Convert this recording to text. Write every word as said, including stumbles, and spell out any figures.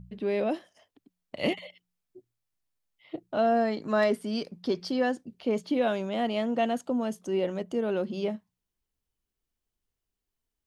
llueva. Ay, mae, sí, qué chivas, qué chiva. A mí me darían ganas como de estudiar meteorología.